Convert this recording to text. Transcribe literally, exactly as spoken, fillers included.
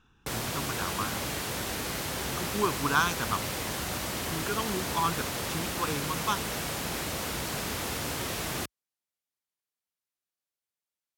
ต้องมาด่าว่าก็พูดกับกูได้แต่แบบมึงก็ต้องมูฟออนกับชีวิตตัวเองบ้างป่ะ